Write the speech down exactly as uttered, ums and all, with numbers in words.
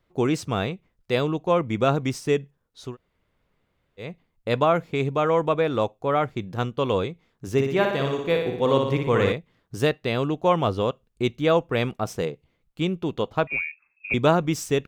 কৰিশ্মাই তেওঁলোকৰ বিবাহ-বিচ্ছেদ চূড়ান্ত এবাৰ শেষবাৰৰ বাবে লগ কৰাৰ সিদ্ধান্ত লয় যেতিয়া তেওঁলোকে উপলব্ধি কৰে যে তেওঁলোকৰ মাজত এতিয়াও প্ৰেম আছে, কিন্তু তথাপিও বিবাহ-বিচ্ছেদ